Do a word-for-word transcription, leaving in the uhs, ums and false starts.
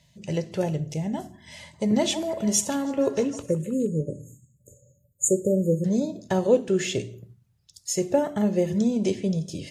التوال متاعنا نجمو نستعملو البرودوي هذا. C'est un vernis à retoucher. C'est pas un vernis définitif.